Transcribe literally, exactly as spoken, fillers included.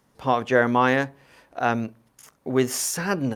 Park Jeremiah, um, with sadness